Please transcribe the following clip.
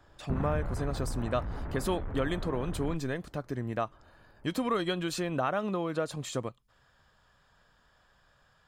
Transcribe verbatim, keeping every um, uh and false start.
정말 고생하셨습니다. 계속 열린 토론 좋은 진행 부탁드립니다. 유튜브로 의견 주신 나랑 노을자 청취자분.